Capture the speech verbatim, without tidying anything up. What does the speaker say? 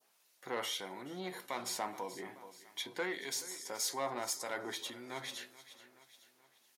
Proszę, niech pan sam powie, czy to jest ta sławna stara gościnność?